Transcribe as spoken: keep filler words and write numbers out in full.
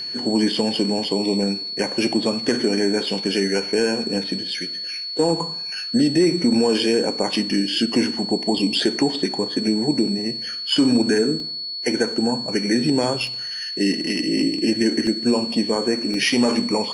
propositions selon son domaine. Et après, je présente quelques réalisations que j'ai eu à faire, et ainsi de suite. Donc, l'idée que moi j'ai à partir de ce que je vous propose de cette offre, c'est quoi? C'est de vous donner ce modèle exactement avec les images et, et, et, le, et le plan qui va avec, le schéma du plan